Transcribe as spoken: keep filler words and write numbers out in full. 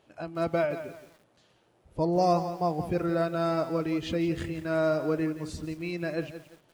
أما بعد، فاللهم اغفر لنا ولشيخنا وللمسلمين أجمعين